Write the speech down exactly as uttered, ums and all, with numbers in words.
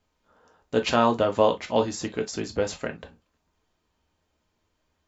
The child divulged all his secrets to his best friend.